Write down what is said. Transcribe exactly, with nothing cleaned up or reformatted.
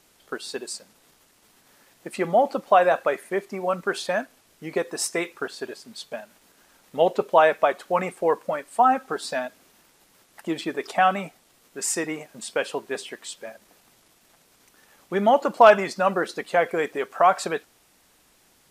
per citizen. If you multiply that by fifty-one percent, you get the state per citizen spend. Multiply it by twenty-four point five percent, gives you the county, the city, and special district spend. We multiply these numbers to calculate the approximate